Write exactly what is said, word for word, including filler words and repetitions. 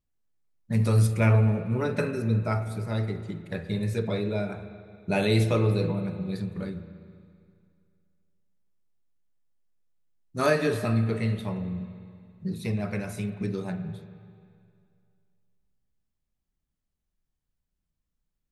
Entonces, claro, uno, uno entra en desventaja. Usted sabe que, que- que aquí en este país la, la ley es para los de buena, como dicen por ahí. No, ellos están muy pequeños aún. Ellos tienen apenas cinco y dos años.